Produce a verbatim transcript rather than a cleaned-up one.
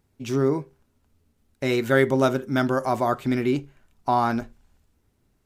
Drew, a very beloved member of our community, on